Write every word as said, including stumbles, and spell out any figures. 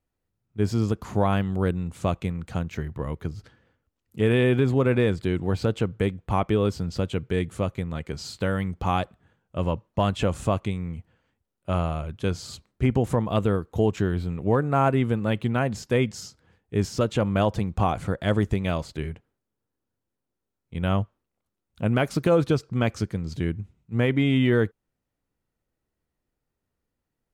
This is a crime-ridden fucking country, bro, because it, it is what it is, dude. We're such a big populace and such a big fucking, like, a stirring pot of a bunch of fucking uh, just people from other cultures. And we're not even, like, United States is such a melting pot for everything else, dude. You know? And Mexico is just Mexicans, dude. Maybe you're